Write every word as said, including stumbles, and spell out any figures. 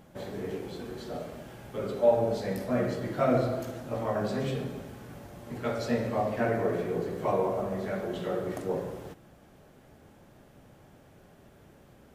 the Asia-Pacific stuff. But it's all in the same place because of harmonization. You've got the same problem category fields. You follow up on the example we started before.